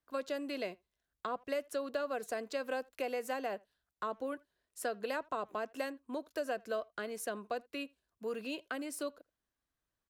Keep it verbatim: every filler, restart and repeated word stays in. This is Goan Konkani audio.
वचन दिलें आपले चवदा वर्सांचें व्रत केलें जाल्यार आपूण सगल्या पापांतल्यान मुक्त जातलों आनी संपत्ती, भुरगीं आनी सूख